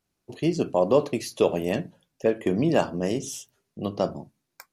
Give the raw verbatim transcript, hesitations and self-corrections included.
Reprise par d'autres historiens tels que Millard Meiss notamment.